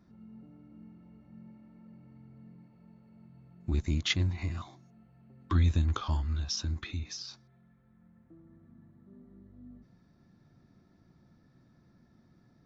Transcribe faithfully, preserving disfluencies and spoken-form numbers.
With each inhale, breathe in calmness and peace.